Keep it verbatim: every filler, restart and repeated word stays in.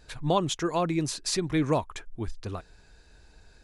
Monster audience simply rocked with delight.